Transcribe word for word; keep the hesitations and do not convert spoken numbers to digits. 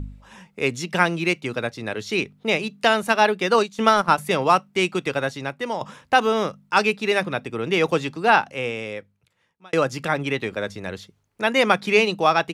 えー、時間切れっていう形になるし、ね、一旦下がるけどいちまんはっせんを割っていくっていう形になっても多分上げきれなくなってくるんで、横軸が、えーまあ、要は時間切れという形になるし、なんでまあ綺麗にこう上がって